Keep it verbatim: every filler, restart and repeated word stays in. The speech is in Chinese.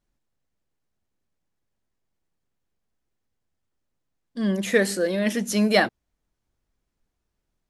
嗯，确实，因为是经典。